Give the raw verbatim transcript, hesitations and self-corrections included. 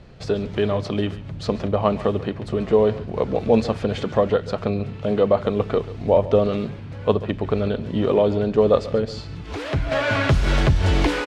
And being able to leave something behind for other people to enjoy. Once I've finished a project, I can then go back and look at what I've done, and other people can then utilise and enjoy that space.